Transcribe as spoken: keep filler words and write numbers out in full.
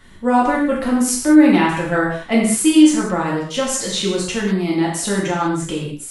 Robert would come spurring after her and seize her bridle just as she was turning in at Sir John's gates.